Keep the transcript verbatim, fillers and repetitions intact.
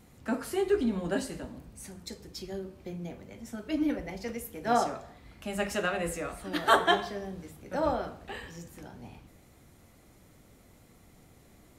学生の時にもう出してたの？そう、ちょっと違うペンネームで、ね、そのペンネームは内緒ですけど、検索しちゃダメですよ。そう、内緒なんですけど実はね